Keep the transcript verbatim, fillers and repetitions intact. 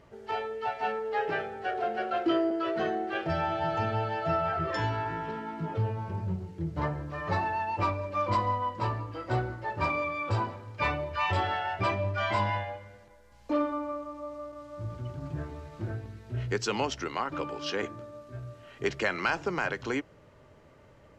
It's a most remarkable shape. It can mathematically